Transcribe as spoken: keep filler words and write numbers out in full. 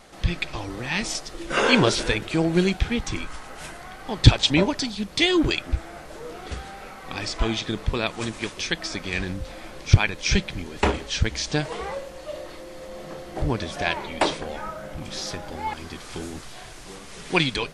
Pick a rest? You must think you're really pretty. Don't touch me, what are you doing? I suppose you're going to pull out one of your tricks again and try to trick me with it, you trickster. What is that used for, you simple-minded fool? What are you doing?